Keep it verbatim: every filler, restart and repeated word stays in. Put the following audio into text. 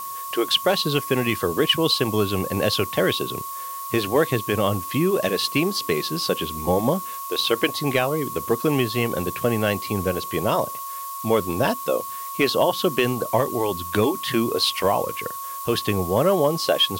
To express his affinity for ritual symbolism and esotericism, his work has been on view at esteemed spaces such as MoMA, the Serpentine Gallery, the Brooklyn Museum, and the twenty nineteen Venice Biennale. More than that, though, he has also been the art world's go-to astrologer, hosting one-on-one sessions